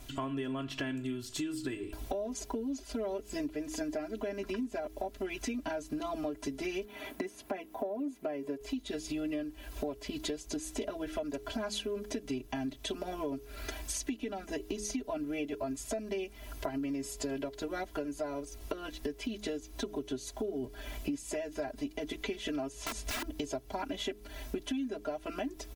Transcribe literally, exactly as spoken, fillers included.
on the Lunchtime News Tuesday. All schools throughout Saint Vincent and the Grenadines are operating as normal today, despite calls by the Teachers Union for teachers to stay away from the classroom today and tomorrow. Speaking on the issue on radio on Sunday, Prime Minister Doctor Ralph Gonsalves urged the teachers to go to school. He said that the educational system is a partnership between the government,